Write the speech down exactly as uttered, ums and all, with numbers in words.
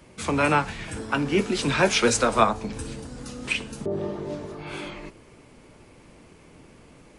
von deiner angeblichen Halbschwester warten.